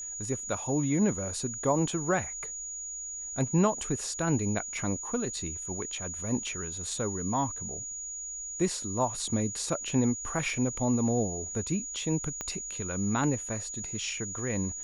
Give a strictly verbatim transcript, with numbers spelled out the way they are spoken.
as if the whole universe had gone to wreck. And notwithstanding that tranquillity for which adventurers are so remarkable, this loss made such an impression upon them all that each in particular manifested his chagrin